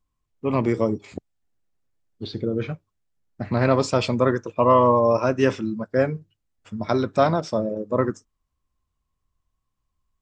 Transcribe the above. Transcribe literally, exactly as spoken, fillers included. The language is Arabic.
لونها بيغير. بص كده يا باشا، احنا هنا بس عشان درجة الحرارة هادية في المكان، في المحل بتاعنا، فدرجة